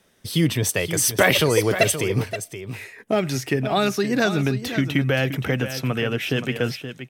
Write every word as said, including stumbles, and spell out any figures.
Huge mistake, Huge especially, mistake with, especially this with this team. I'm just kidding. Honestly, it hasn't Honestly, been too, too bad been compared to some of the other shit because